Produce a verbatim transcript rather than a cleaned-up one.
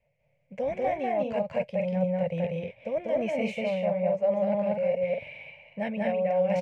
どんなに若きになったり、どんなにセッションや技の中で涙を流